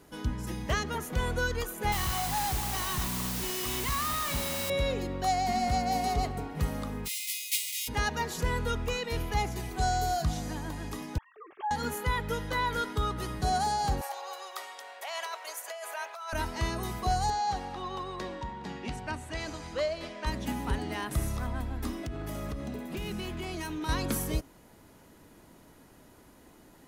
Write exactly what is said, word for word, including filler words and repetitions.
Cê tá gostando de ser a outra? E aí, bê? Tava achando que me fez de trouxa. O certo pelo duvidoso. Era a princesa, agora é o bobo. Está sendo feita de palhaça. Que vidinha mais sem